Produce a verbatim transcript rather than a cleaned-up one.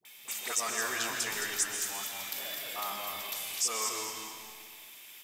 Because on your original two dirtiest things one. Um, so